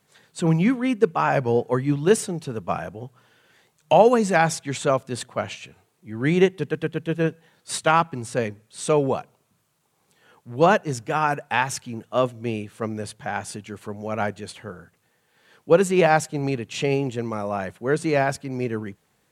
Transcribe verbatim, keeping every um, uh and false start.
So when you read the Bible or you listen to the Bible, always ask yourself this question. You read it, da, da, da, da, da, stop and say, so what? What is God asking of me from this passage or from what I just heard? What is he asking me to change in my life? Where is he asking me to repent?